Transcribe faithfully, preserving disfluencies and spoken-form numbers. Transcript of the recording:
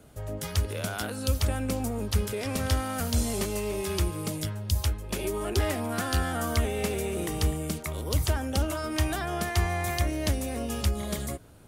Yazukanda umuntu ngengane ibone nkawe uthando lwami nawe